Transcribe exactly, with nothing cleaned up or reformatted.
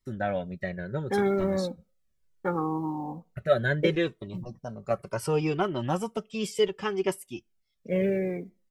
つんだろうみたいなのもちょっと楽しい。ああとはなんでループに入ったのかとか、そういうなんの謎解きしてる感じが好き。うん。